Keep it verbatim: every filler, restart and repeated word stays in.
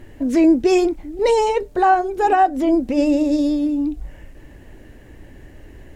Jinping, ni plan ra Jinping.